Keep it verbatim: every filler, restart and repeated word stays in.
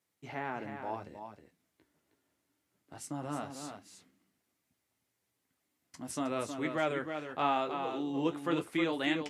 He had and bought it. That's not us. That's not us. We'd rather uh, look for the field and